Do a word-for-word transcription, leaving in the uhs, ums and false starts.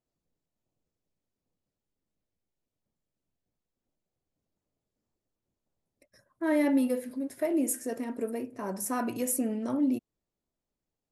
Ai, amiga, eu fico muito feliz que você tenha aproveitado, sabe? E assim, não ligue.